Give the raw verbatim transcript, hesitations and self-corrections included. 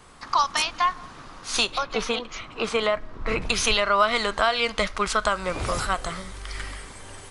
¿Escopeta? Sí, y si, y, si le, y si le robas el loot a alguien te expulso también por jata.